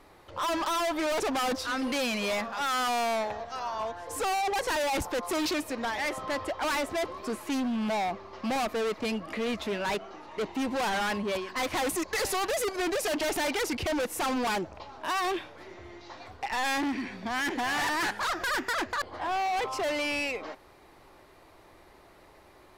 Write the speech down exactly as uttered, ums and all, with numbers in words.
Um, Ivy, what about you? I'm doing, yeah. Oh, oh. So, what are your expectations tonight? I expect, oh, I expect to see more, more of everything glittering, like the people around here. I can see. So, this evening, this address, I guess you came with someone. Uh, uh, oh, actually.